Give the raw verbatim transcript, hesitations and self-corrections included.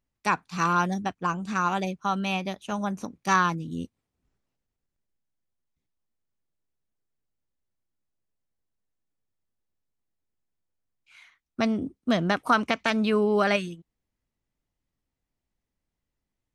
กราบเท้านะแบบล้างเท้าอะไรพ่อแม่ด้วยช่วงวันสงกรานต์อย่างนี้มันเหมือนแบบความกตัญญูอะไรอย่าง